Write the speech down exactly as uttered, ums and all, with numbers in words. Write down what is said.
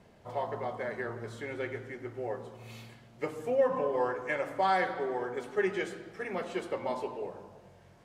I'll talk about that here as soon as I get through the boards. The four board and a five board is pretty just pretty much just a muscle board.